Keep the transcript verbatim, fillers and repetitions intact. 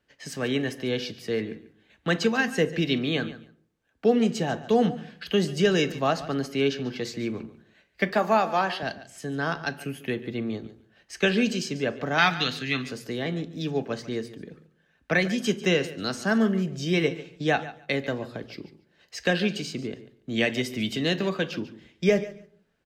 со своей настоящей целью. Мотивация перемен. Помните о том, что сделает вас по-настоящему счастливым. Какова ваша цена отсутствия перемен? Скажите себе правду о своем состоянии и его последствиях. Пройдите тест, на самом ли деле я этого хочу. Скажите себе, я действительно этого хочу. Я